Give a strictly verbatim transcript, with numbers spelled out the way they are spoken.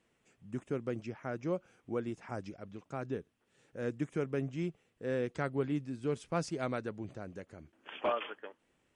دکتۆر بەنجی حاجۆ وەلید حاجی عەبدولقادر. دکتۆر بەنجی کاک وەلید زۆر سپاسی ئامادەبوونتان دەکەم. سپاس دەکەم.